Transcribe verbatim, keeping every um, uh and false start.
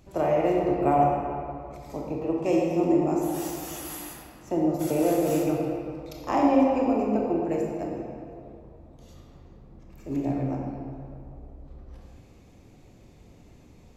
traer en tu cara, porque creo que ahí es donde más se nos pega el brillo. Ay, miren qué bonito compré este también. Se mira, ¿verdad?